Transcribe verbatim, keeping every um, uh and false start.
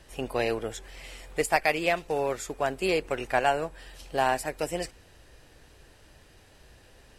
cinco euros. Destacarían por su cuantía y por el calado las actuaciones